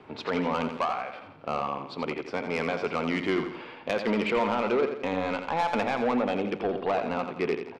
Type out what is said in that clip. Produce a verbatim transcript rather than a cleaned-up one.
and Streamline five. Um, somebody had sent me a message on YouTube asking me to show them how to do it, and I happen to have one that I need to pull the platen out to get it